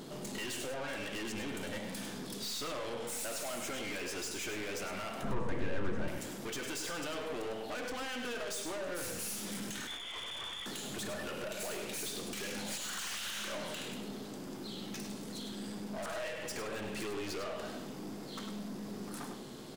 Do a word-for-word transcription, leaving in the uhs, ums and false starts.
is foreign and is new to me. So that's why I'm showing you guys this, to show you guys that I'm not perfect at everything. Which if this turns out cool, I planned it, I swear. I'm just gonna hit up that light just a little bit. Go. Alright, let's go ahead and peel these up.